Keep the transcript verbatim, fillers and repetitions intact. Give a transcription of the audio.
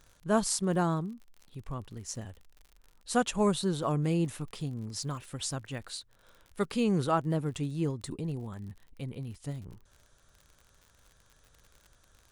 "Thus, madame," he promptly said, "such horses are made for kings, not for subjects, for kings ought never to yield to anyone in anything."